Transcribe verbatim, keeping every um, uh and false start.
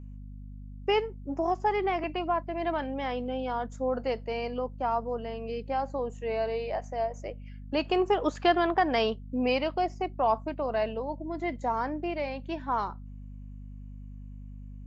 फिर बहुत सारी नेगेटिव बातें मेरे मन में आई, नहीं यार छोड़ देते हैं, लोग क्या बोलेंगे, क्या सोच रहे हैं, अरे ऐसे ऐसे। लेकिन फिर उसके बाद मैंने कहा नहीं, मेरे को इससे प्रॉफिट हो रहा है, लोग मुझे जान भी रहे हैं कि हाँ